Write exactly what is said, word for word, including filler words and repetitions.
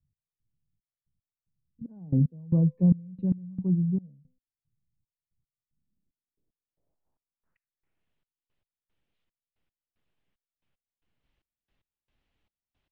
Ah, então basicamente é a mesma coisa do um.